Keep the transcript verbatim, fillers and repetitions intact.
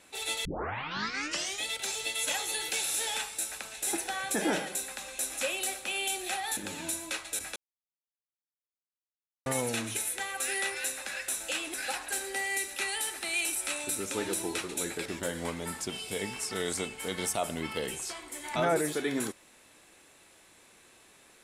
Zelfs de vissen, het water, delen in hun boel. In bakkelijke beesten. Is this like a bullshit, like they're comparing women to pigs, or is it they just happen to be pigs? No, they're sitting in the